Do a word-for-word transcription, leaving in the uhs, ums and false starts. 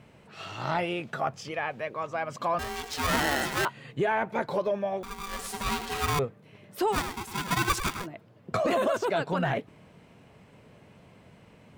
はい、こちらでございます。こんにちは。いや、やっぱり子供そう子供しか来ない子供しか来ない